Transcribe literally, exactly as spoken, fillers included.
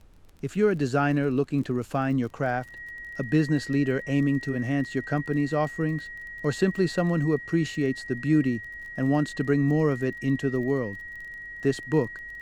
If you're a designer looking to refine your craft, a business leader aiming to enhance your company's offerings, or simply someone who appreciates the beauty and wants to bring more of it into the world, this book